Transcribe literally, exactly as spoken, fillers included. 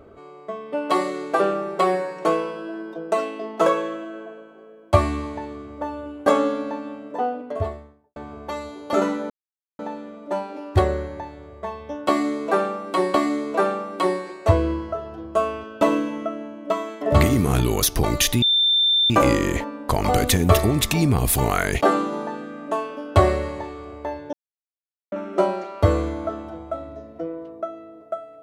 GEMAlos punkt de kompetent und GEMA-frei.